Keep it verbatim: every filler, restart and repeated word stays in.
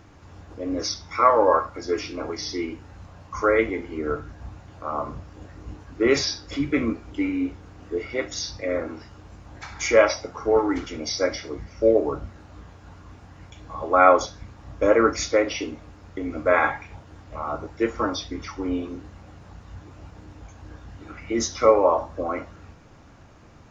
in this power arc position that we see Craig in here, um, this keeping the the hips and chest, the core region essentially forward, allows better extension in the back. Uh, the difference between you know, his toe off point